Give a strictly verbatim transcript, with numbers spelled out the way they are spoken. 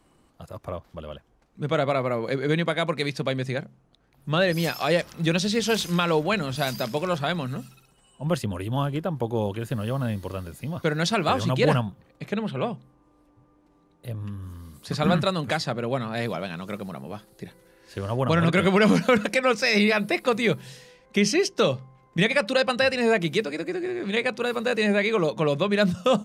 Has parado, vale, vale. Me para, para, para. He venido para acá porque he visto para investigar. Madre mía, oye, yo no sé si eso es malo o bueno, o sea, tampoco lo sabemos, ¿no? Hombre, si morimos aquí tampoco, quiero decir, no lleva nada importante encima. Pero no he salvado siquiera. Buena... Es que no hemos salvado. Eh, Se salva entrando en casa, pero bueno, es igual, venga, no creo que muramos, va, tira. Sí, una buena bueno, muerte. No creo que muramos, la verdad que no sé, gigantesco, tío. ¿Qué es esto? Mira qué captura de pantalla tienes desde aquí, quieto, quieto, quieto, quieto. Mira qué captura de pantalla tienes desde aquí con, lo, con los dos mirando